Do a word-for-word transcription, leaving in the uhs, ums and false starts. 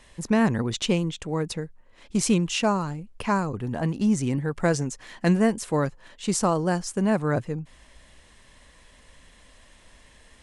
His manner was changed towards her. He seemed shy, cowed, and uneasy in her presence, and thenceforth she saw less than ever of him.